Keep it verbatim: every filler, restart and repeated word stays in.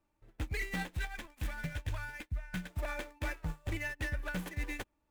Me a travel far away, far away. Me a never see this